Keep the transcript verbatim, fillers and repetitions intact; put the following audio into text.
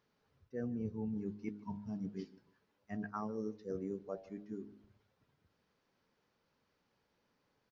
Tell me whom you keep company with, and I'll tell you what you do.